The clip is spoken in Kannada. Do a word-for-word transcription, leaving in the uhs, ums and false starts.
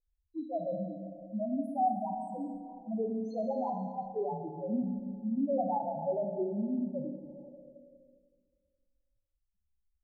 ಇದರಲ್ಲಿ ಮನೀಷಾ ಜಾಕ್ಸನ್ ಅವರು ಸರಳವಾಗಿ ಪತ್ತೆಯಾಗಿದ್ದರು. ಮಂಗಳವಾರ ಬೆಳಗ್ಗೆ ನೀಡಿದರು.